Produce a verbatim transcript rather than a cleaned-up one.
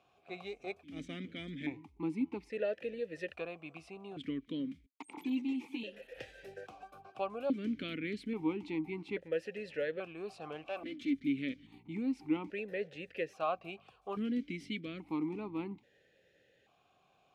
कि ये एक आसान काम है। मज़ीद तफसीलात के लिए विजिट करें B B C news dot com. B B C formula one car race में world championship Mercedes driver Lewis Hamilton ने जीत ली है। यूएस ग्रां प्री में जीत के साथ ही उन्होंने तीसरी बार फार्मूला वन